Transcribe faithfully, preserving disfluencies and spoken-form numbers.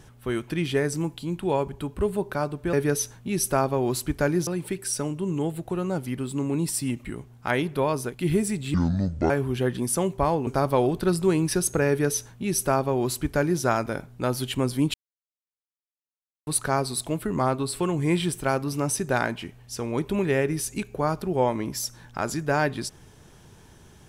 Foi o trigésimo quinto óbito provocado pelas prévias e estava hospitalizada pela infecção do novo coronavírus no município. A idosa, que residia no bairro Jardim São Paulo, contava outras doenças prévias e estava hospitalizada. Nas últimas vinte Os casos confirmados foram registrados na cidade. São oito mulheres e quatro homens. As idades